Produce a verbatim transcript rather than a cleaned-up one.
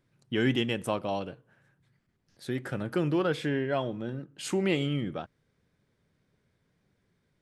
有一点点糟糕的，所以可能更多的是让我们书面英语吧。